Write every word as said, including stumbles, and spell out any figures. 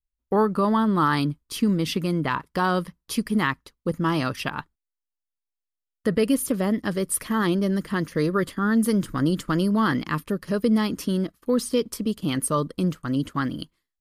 or go online to michigan dot gov to connect with MIOSHA. The biggest event of its kind in the country returns in twenty twenty-one after COVID nineteen forced it to be canceled in twenty twenty.